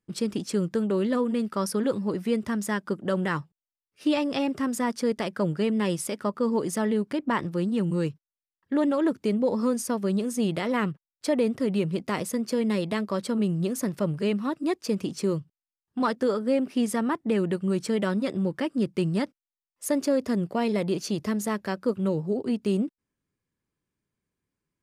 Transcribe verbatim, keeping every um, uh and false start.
trên thị trường tương đối lâu nên có số lượng hội viên tham gia cực đông đảo. Khi anh em tham gia chơi tại cổng game này sẽ có cơ hội giao lưu kết bạn với nhiều người. Luôn nỗ lực tiến bộ hơn so với những gì đã làm, cho đến thời điểm hiện tại sân chơi này đang có cho mình những sản phẩm game hot nhất trên thị trường. Mọi tựa game khi ra mắt đều được người chơi đón nhận một cách nhiệt tình nhất. Sân chơi Thần Quay là địa chỉ tham gia cá cược nổ hũ uy tín,